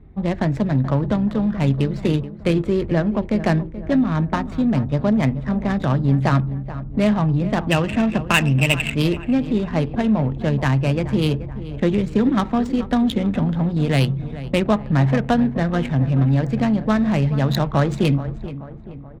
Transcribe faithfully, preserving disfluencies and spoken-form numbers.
嘅一份新聞稿當中係表示，嚟自兩國嘅近一萬八千名嘅軍人參加咗演習。呢一項演習有三十八年嘅歷史，呢一次係規模最大嘅一次。隨住小馬科斯當選總統以嚟，美國同埋菲律賓兩個長期盟友之間嘅關係有所改善。